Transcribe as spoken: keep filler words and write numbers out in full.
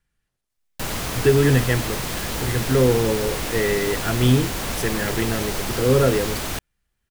Te doy un ejemplo. Por ejemplo, eh, a mí se me arruina mi computadora, digamos,